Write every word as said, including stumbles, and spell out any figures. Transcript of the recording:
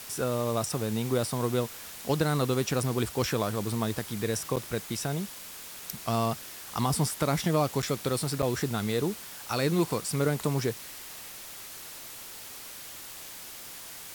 Vaso Weddingu. Ja som robil od rána do večera, sme boli v košelách, lebo sme mali taký dress code predpísaný. Uh, a mal som strašne veľa košel, ktoré som si dal ušiť na mieru, ale jednoducho smerujem k tomu, že